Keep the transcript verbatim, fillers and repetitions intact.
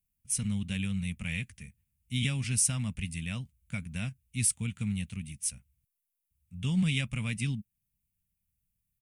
на удаленные проекты, и я уже сам определял, когда и сколько мне трудиться. Дома я проводил